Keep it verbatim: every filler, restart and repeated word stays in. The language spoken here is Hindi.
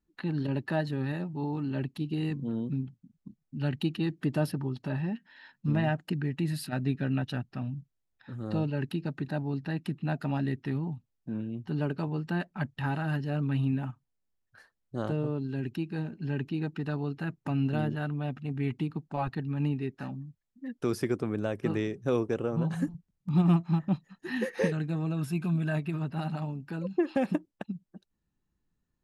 कि लड़का जो है वो लड़की के हम्म। लड़की के पिता से बोलता है, मैं हम्म। आपकी बेटी से शादी करना चाहता हूँ। तो हाँ। लड़की का पिता बोलता है, कितना कमा लेते हो? हम्म। तो लड़का बोलता है, अट्ठारह हजार महीना। हाँ। तो लड़की का लड़की का पिता बोलता है, पंद्रह हम्म। हजार मैं अपनी बेटी को पॉकेट मनी देता हूँ। तो उसी को तो मिला के तो दे वो कर रहा हूँ ना। लड़का बोला, उसी को मिला के बता रहा हूँ अंकल।